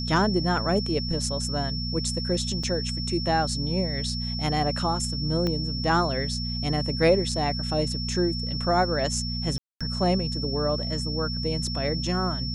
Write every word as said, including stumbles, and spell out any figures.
John did not write the epistles then, which the Christian church for two thousand years, and at a cost of millions of dollars, and at the greater sacrifice of truth and progress, has been proclaiming to the world as the work of the inspired John.